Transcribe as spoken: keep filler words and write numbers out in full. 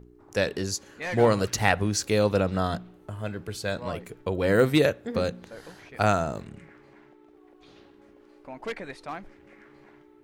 that is yeah, more on the taboo scale that I'm not one hundred percent like aware of yet, but so, oh, um going quicker this time.